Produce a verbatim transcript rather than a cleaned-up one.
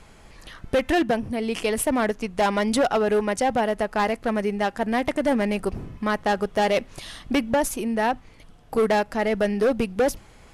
Petrol ಬಂಕ್ನಲ್ಲಿ ಕೆಲಸ ಮಾಡುತ್ತಿದ್ದ ಮಂಜು ಅವರು ಮಜಾ ಭಾರತ ಕಾರ್ಯಕ್ರಮದಿಂದ ಕರ್ನಾಟಕದ ಮನೆಗೂ ಮಾತಾಗುತ್ತಾರೆ. ಬಿಗ್ ಬಾಸ್ ಇಂದ ಕೂಡ ಕರೆ ಬಂದು ಬಿಗ್ ಬಾಸ್